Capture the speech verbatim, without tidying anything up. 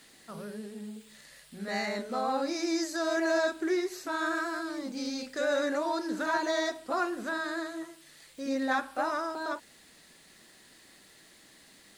Mais Moïse le plus fin dit que l'eau ne valait pas le vin, il l'a pas